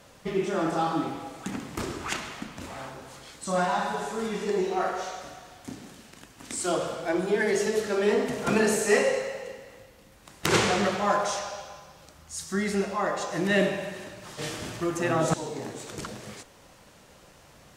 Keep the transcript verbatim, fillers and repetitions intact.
Take a turn on top of me. So I have to freeze in the arch. So I'm here, his hips come in. I'm gonna sit. I'm gonna arch. Freeze in the arch, and then rotate on top.